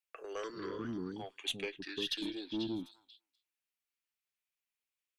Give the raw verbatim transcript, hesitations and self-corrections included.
Alumni or prospective students.